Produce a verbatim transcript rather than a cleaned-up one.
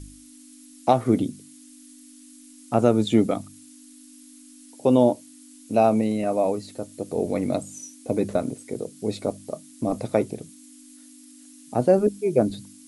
アフリ、麻布十番。このラーメン屋は美味しかったと思います。食べたんですけど、美味しかった。まあ高いけど。麻布十番ちょっと